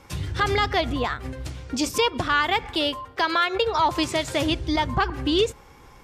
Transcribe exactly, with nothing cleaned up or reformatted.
हमला कर दिया, जिससे भारत के कमांडिंग ऑफिसर सहित लगभग बीस